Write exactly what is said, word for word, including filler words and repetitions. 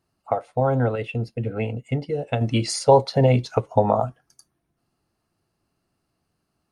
are foreign relations between India and the Sultanate of Oman.